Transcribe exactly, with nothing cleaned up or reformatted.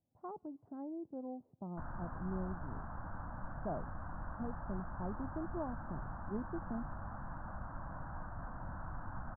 probably tiny little spots of mildew. So, take some hydrogen peroxide, three percent,